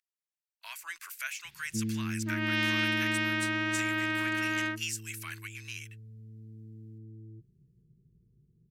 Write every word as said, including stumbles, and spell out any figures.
Offering professional-grade supplies backed by product experts so you can quickly and easily find what you need.